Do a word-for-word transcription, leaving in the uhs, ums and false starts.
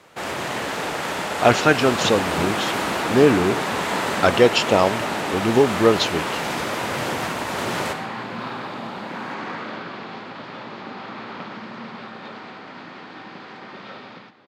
Alfred Johnson Brooks naît le à Gagetown, au Nouveau-Brunswick.